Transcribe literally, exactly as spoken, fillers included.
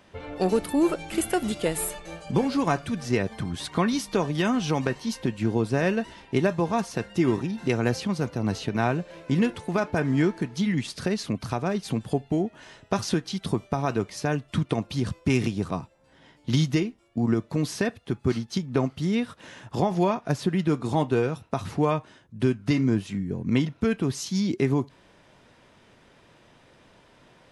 On retrouve Christophe Dickès. Bonjour à toutes et à tous. Quand l'historien Jean-Baptiste Durosel élabora sa théorie des relations internationales, il ne trouva pas mieux que d'illustrer son travail, son propos, par ce titre paradoxal « Tout empire périra ». L'idée ou le concept politique d'empire renvoie à celui de grandeur, parfois de démesure, mais il peut aussi évoquer